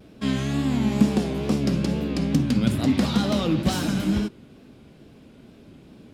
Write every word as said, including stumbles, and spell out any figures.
Me he zampado el pan.